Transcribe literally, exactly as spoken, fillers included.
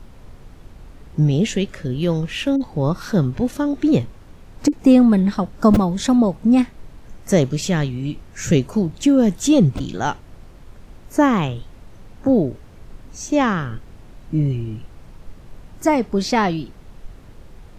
没水可用，生活很不方便。Trước tiên mình học câu mẫu số một nha. 再不下雨，水库就要见底了。再不下雨，再不下雨，